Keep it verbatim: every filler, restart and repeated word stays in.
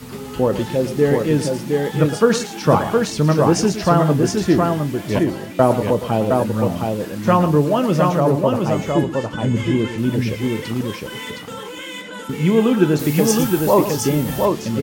For it because there For is because there the is first trial. The first remember, trial. this is trial number this is two. trial number two. Yeah. Trial before yeah. pilot. Trial before pilot. And trial number one was on trial one was on trial before the high Jewish leadership. Jewish leadership. You alluded to this because you alluded to this because Daniel quotes.